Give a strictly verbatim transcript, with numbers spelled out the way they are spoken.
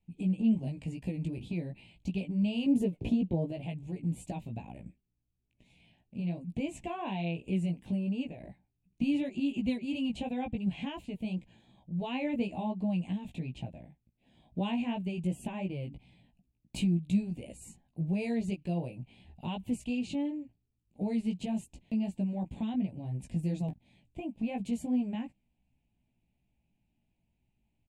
in England, because he couldn't do it here, to get names of people that had written stuff about him. You know, this guy isn't clean either. These are, e- they're eating each other up, and you have to think, why are they all going after each other? Why have they decided to do this? Where is it going? Obfuscation? Or is it just giving us the more prominent ones? Because there's a, I think we have Ghislaine Mac.